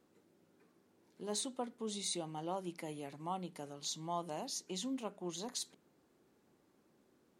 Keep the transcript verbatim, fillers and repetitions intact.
La superposició melòdica i harmònica dels modes és un recurs explícit.